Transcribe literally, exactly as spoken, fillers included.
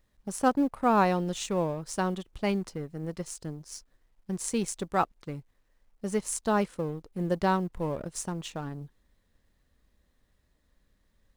A sudden cry on the shore sounded plaintive in the distance, and ceased abruptly, as if stifled in the downpour of sunshine.